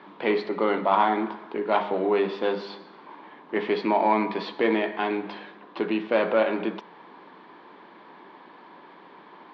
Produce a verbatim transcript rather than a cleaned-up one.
paste going behind. The gaffer always says if it's not on to spin it, and to be fair, Burton did